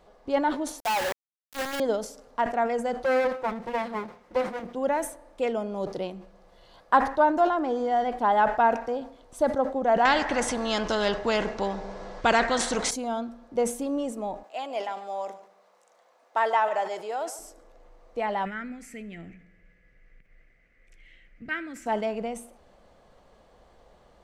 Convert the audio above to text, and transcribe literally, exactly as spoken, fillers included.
bien ajustados, unidos a través de todo el complejo de junturas que lo nutren. Actuando a la medida de cada parte, se procurará el crecimiento del cuerpo para construcción de sí mismo en el amor. Palabra de Dios, te alabamos, Señor. Vamos alegres